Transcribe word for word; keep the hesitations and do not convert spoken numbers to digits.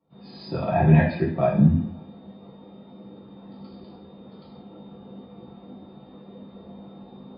So I have an extrude button.